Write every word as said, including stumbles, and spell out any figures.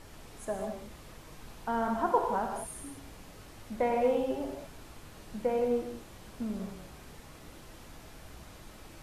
So, um, Hufflepuffs, they, they, hmm.